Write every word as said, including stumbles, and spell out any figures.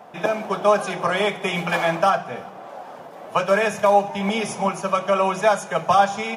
Dăm cu toții proiecte implementate. Vă doresc ca optimismul să vă călăuzească pașii